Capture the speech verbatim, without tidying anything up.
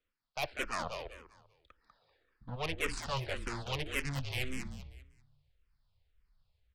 That's the goal. We want to get stronger, so we want to get in the gym